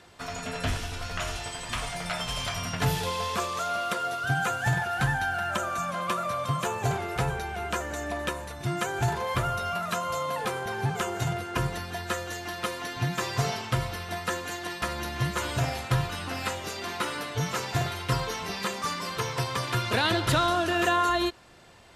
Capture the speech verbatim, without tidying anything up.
रण छोड़